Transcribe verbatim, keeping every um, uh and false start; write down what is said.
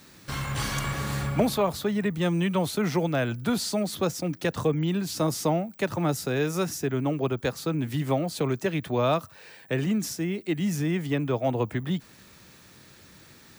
Bonsoir, soyez les bienvenus dans ce journal. deux cent soixante-quatre mille cinq cent quatre-vingt-seize, c'est le nombre de personnes vivant sur le territoire. L'INSEE et l'I S E E viennent de rendre public